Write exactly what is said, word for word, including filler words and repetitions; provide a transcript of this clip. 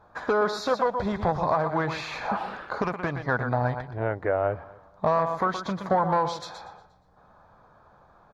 There are several people I wish could have been here tonight. Oh, God. Uh, first and foremost,